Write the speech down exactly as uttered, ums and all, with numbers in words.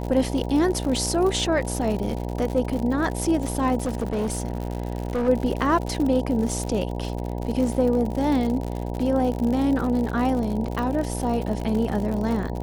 But if the ants were so short-sighted that they could not see the sides of the basin, they would be apt to make a mistake, because they would then be like men on an island out of sight of any other land.